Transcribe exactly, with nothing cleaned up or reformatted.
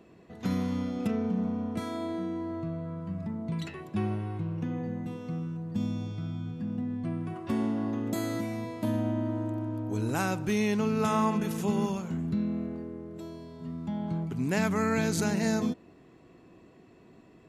Well, I've been alone before, but never as I am.